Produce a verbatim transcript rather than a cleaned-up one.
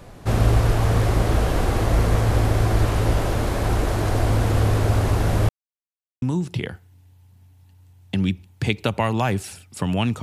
Moved here and we picked up our life from one car